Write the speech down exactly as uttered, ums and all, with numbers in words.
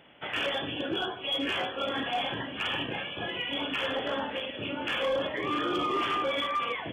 Looking for the